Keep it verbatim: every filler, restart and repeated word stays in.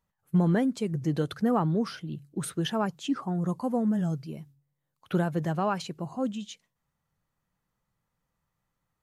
W momencie, gdy dotknęła muszli, usłyszała cichą, rokową melodię, która wydawała się pochodzić